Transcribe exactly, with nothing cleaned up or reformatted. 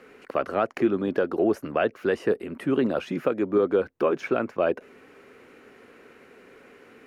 Quadratkilometer großen Waldfläche im Thüringer Schiefergebirge deutschlandweit